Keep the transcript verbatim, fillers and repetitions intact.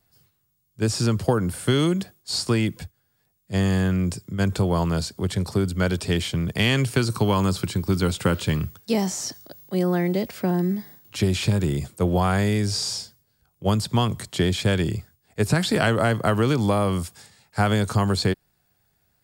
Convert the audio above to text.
This is important. Food, sleep, and mental wellness, which includes meditation, and physical wellness, which includes our stretching. Yes, we learned it from Jay Shetty, the wise once monk, Jay Shetty. It's actually, I, I I really love having a conversation